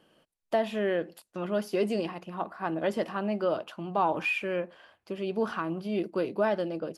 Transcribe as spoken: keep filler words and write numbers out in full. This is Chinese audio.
但是怎么说，雪景也还挺好看的，而且它那个城堡是就是一部韩剧鬼怪的那个